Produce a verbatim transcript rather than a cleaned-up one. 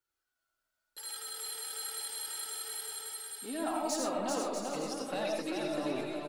Yeah, also of note is the fact that even though